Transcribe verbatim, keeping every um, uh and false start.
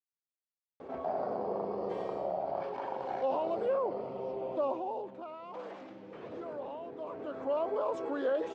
All of you, the whole town, you're all Doctor Cromwell's creation.